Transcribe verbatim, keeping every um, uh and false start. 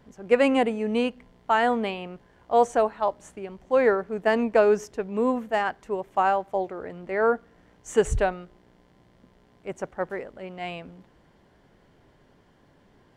And so giving it a unique file name also helps the employer, who then goes to move that to a file folder in their system. It's appropriately named.